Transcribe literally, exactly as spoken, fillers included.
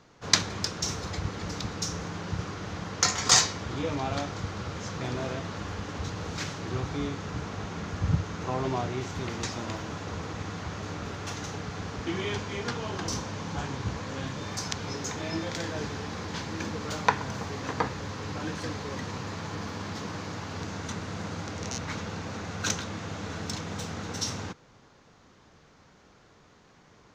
ये हमारा स्कैनर है जो कि प्रॉब्लम आ रही है, इसकी वजह से हमारा